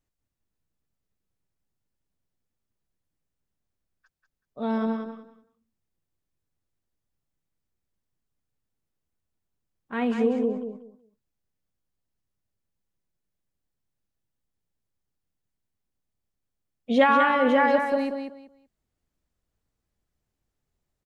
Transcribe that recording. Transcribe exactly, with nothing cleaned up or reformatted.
Ah, ai, julho. Já, já eu fui.